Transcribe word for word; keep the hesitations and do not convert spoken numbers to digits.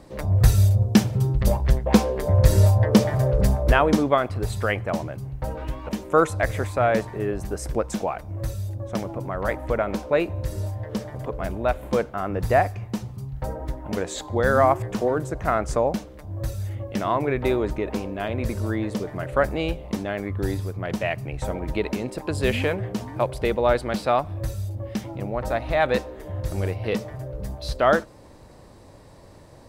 Now we move on to the strength element. The first exercise is the split squat. So I'm gonna put my right foot on the plate, I'll put my left foot on the deck, I'm gonna square off towards the console, and all I'm gonna do is get a ninety degrees with my front knee and ninety degrees with my back knee. So I'm gonna get it into position, help stabilize myself, and once I have it, I'm gonna hit start,